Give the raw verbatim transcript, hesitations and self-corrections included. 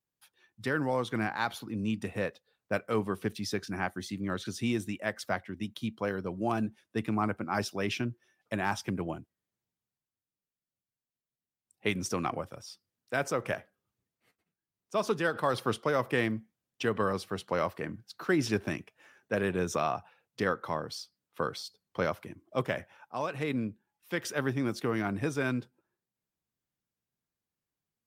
Darren Waller is going to absolutely need to hit that over fifty-six and a half receiving yards because he is the X factor, the key player, the one they can line up in isolation and ask him to win. Hayden's still not with us. That's okay. It's also Derek Carr's first playoff game, Joe Burrow's first playoff game. It's crazy to think that it is uh, Derek Carr's first playoff game. Okay, I'll let Hayden fix everything that's going on his end.